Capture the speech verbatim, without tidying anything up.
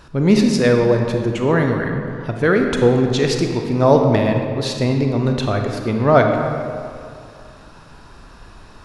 When Missus Errol entered the drawing room, a very tall, majestic-looking old man was standing on the tiger skin rug.